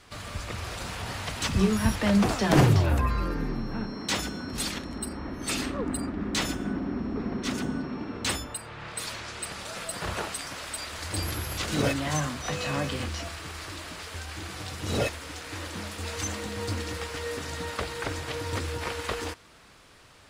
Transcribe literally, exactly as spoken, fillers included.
You have been stunned. You are now a target.